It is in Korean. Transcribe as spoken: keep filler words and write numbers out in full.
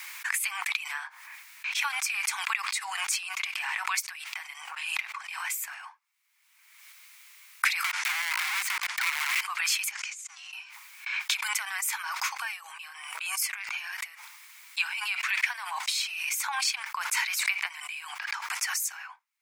학생들이나 현지의 정보력 좋은 지인들에게 알아볼 수 있다는 메일을 보내왔어요. 그리고 또 어제부터 영업을 시작했으니 기분 전환 삼아 쿠바에 오면 민수를 대하듯 여행에 불편함 없이 성심껏 잘해주겠다는 내용도 덧붙였어요.